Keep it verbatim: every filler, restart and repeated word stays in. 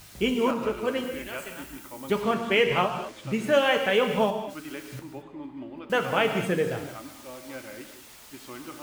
In und Jokonin, Jokon Pedha, diese Tayom Ho, über die letzten Wochen und Monate dabei diese Anfragen erreicht. Wir sollen doch